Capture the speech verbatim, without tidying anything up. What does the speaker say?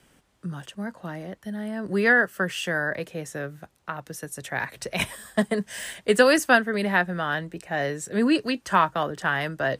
much more quiet than I am. We are for sure a case of opposites attract. And it's always fun for me to have him on because, I mean, we, we talk all the time, but